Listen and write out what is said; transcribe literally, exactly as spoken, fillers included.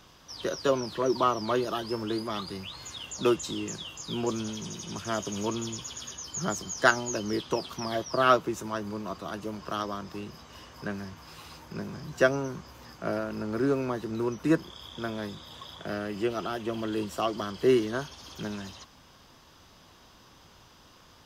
Tẹo teo nó play ba là mấy ở đây cho mình lên bàn thì đôi chỉ môn mà hà tầm ngôn hà tầm căng để mình top mai prao vì sao mai môn ở tại trong prao bàn thì là ngày là ngày chẳng là riêng mà chấm luôn tiết là ngày riêng ở đây cho mình lên sau bàn thì đó là ngày